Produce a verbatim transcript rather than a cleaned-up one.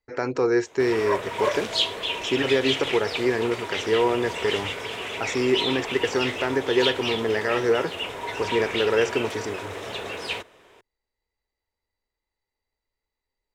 tanto de este deporte. Sí lo había visto por aquí en algunas ocasiones, pero así una explicación tan detallada como me la acabas de dar, pues mira, te lo agradezco muchísimo.